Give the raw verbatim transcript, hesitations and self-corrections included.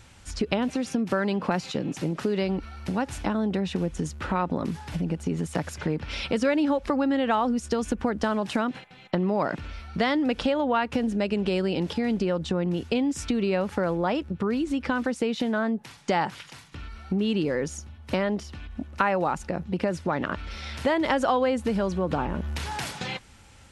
to answer some burning questions, including, what's Alan Dershowitz's problem? I think it's he's a sex creep. Is there any hope for women at all who still support Donald Trump? And more. Then Michaela Watkins, Megan Gailey, and Kieran Deal join me in studio for a light, breezy conversation on death, meteors, and ayahuasca, because why not? Then, as always, the hills will die on.